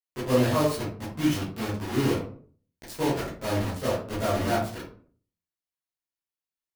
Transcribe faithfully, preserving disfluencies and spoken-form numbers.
Upon the house in confusion and ruin, spoke I found myself without a master.